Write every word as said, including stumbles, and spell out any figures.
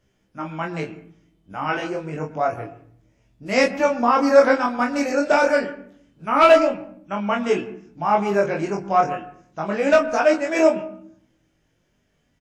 நம் மண்ணில் நாளையும் இருப்பார்கள். நேற்றும் மாவீரர்கள் நம் மண்ணில் இருந்தார்கள், நாளையும் நம் மண்ணில் மாவீரர்கள் இருப்பார்கள். தமிழீழம் தலை நிமிரும்.